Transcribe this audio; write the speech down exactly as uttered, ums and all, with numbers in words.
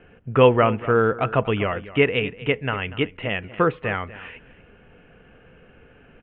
go run for a couple yards, get eight, get nine, get ten, first down.